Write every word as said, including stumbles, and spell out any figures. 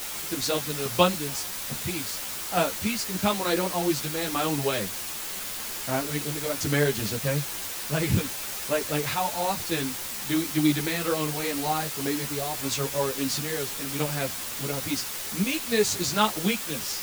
themselves in an abundance of peace. Uh, peace can come when I don't always demand my own way. All right, let me, let me go back to marriages, okay? Like, like, like how often do we, do we demand our own way in life, or maybe at the office, or, or in scenarios, and we don't have we don't have peace? Meekness is not weakness.